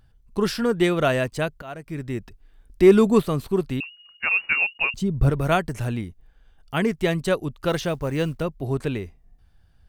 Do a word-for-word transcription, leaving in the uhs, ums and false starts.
कृष्णदेवरायाच्या कारकिर्दीत तेलुगू संस्कृती ची भरभराट झाली आणि त्यांच्या उत्कर्षापर्यंत पोहोचले.